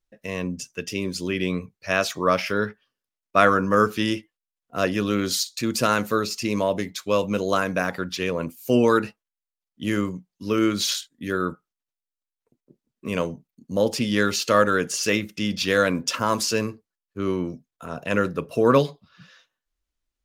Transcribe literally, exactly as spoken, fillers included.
and the team's leading pass rusher, Byron Murphy. Uh, you lose two-time first-team All Big twelve middle linebacker Jalen Ford. You lose your, you know, multi-year starter at safety, Jaron Thompson, who uh, entered the portal.